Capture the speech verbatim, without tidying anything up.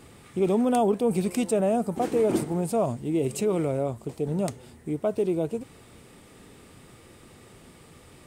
이거 너무나 오랫동안 계속 했잖아요. 그럼 배터리가 죽으면서 이게 액체가 흘러요. 그럴 때는요, 이 배터리가 깨끗